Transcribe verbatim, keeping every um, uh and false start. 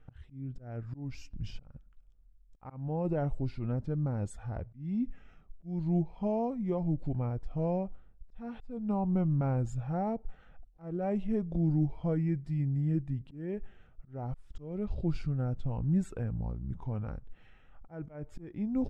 اخیر در رشد میشن. اما در خشونت مذهبی گروه‌ها یا حکومت‌ها تحت نام مذهب علیه گروه‌های دینی دیگه رفتار خشونت‌آمیز اعمال می‌کنن. البته این نوع